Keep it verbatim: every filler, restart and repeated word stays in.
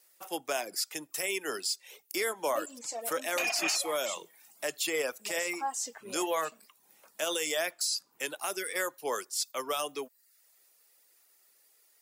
duffel bags, containers, earmarked for Eretz Yisrael at J F K, Newark, L A X, and other airports around the world.